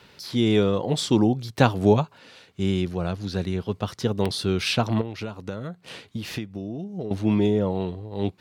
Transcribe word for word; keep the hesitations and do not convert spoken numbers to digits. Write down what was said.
qui est, heu, en solo, guitare-voix et voilà, vous allez repartir dans ce charmant jardin. Il fait beau, on vous met en en